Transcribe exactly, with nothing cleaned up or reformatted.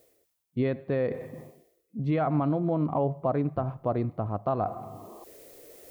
yete jia manumun au parintah-parintah hatala.